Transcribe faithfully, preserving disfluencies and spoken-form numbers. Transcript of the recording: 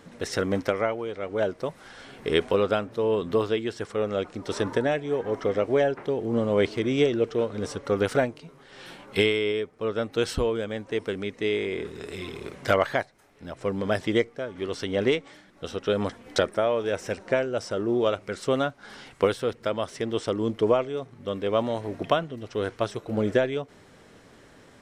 especialmente Rahue y Rahue Alto. Eh, por lo tanto, dos de ellos se fueron al quinto centenario, otro a Rahue Alto, uno en Ovejería y el otro en el sector de Franqui. Eh, por lo tanto, eso obviamente permite eh, trabajar de una forma más directa. Yo lo señalé, nosotros hemos tratado de acercar la salud a las personas, por eso estamos haciendo Salud en tu Barrio, donde vamos ocupando nuestros espacios comunitarios.